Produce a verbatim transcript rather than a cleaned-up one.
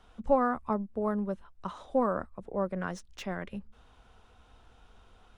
The poor are born with a horror of organized charity.